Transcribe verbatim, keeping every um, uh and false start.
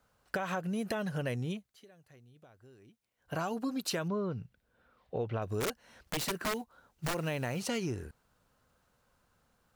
गाहागनि दान होनायनि थिरांथायनि बागै रावबो मिथियामोन, अब्लाबो बिसोरखौ बरनायनाय जायो।